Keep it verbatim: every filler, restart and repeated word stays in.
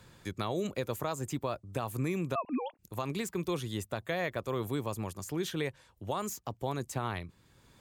На ум это фраза типа «давным-давно». В английском тоже есть такая, которую вы, возможно, слышали: «once upon a time».